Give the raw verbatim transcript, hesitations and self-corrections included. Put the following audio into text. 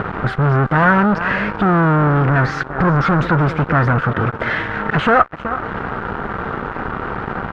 els visitants i les promocions turístiques del futur. Això